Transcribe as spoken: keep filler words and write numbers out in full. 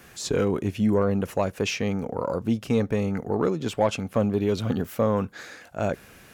So if you are into fly fishing or R V camping or really just watching fun videos on your phone, uh,